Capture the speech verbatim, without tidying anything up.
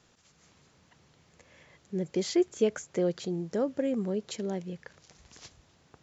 напиши текст ты очень добрый мой человек